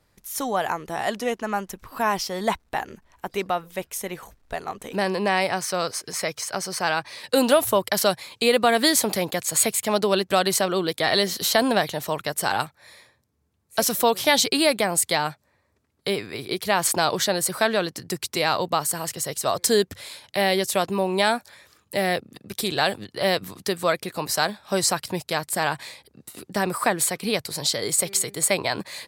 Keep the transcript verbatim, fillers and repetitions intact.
ett sår antar jag. Eller du vet när man typ skär sig i läppen. Att det bara växer ihop eller någonting. Men nej, alltså sex, alltså så här, undrar om folk, alltså är det bara vi som tänker att så här, sex kan vara dåligt, bra, det är så jävla olika. Eller känner verkligen folk att så här, alltså folk kanske är ganska i kräsna och känner sig själva lite duktiga och bara så här ska sex vara. Typ, eh, jag tror att många eh, killar, eh, typ våra killkompisar har ju sagt mycket att så här, det här med självsäkerhet hos en tjej, sexigt i sängen,